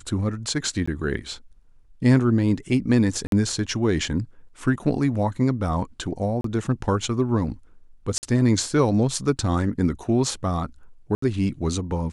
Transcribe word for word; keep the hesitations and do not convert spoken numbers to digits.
two hundred sixty degrees, and remained eight minutes in this situation, frequently walking about to all the different parts of the room, but standing still most of the time in the coolest spot where the heat was above